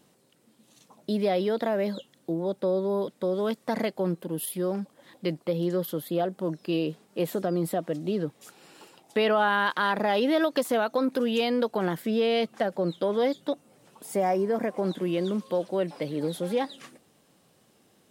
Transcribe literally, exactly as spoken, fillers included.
Y de ahí otra vez hubo todo, toda esta reconstrucción del tejido social, porque eso también se ha perdido. Pero a, a raíz de lo que se va construyendo con la fiesta, con todo esto, se ha ido reconstruyendo un poco el tejido social.